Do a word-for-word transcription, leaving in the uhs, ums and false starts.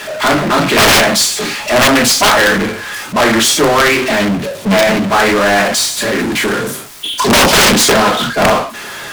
I'm, I'm convinced, and I'm inspired by your story and, and by your ads, to tell you the truth. Well, thanks, uh, uh,